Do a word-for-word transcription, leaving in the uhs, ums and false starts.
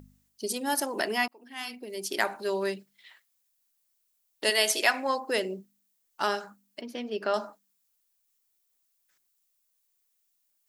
Trái Chim Hót Trong Bụng Bạn Ngai cũng hay, quyển này chị đọc rồi. Đợt này chị đang mua quyển Ờ, em xem gì cơ?